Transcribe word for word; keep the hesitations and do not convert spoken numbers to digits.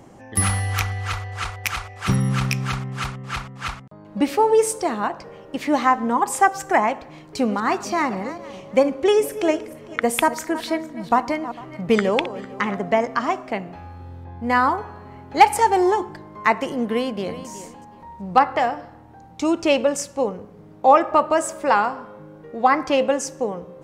Before we start, if you have not subscribed to my channel, then please click the subscription button below and the bell icon. Now, let's have a look at the ingredients. Butter, two tablespoons. All-purpose flour, one tablespoon.